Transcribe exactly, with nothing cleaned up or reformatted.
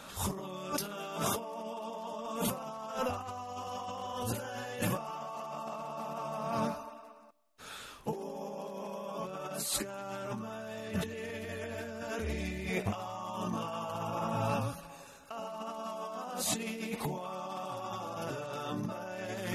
grote God wat altyd waak. O, beskerm my deur U almag, as die kwade my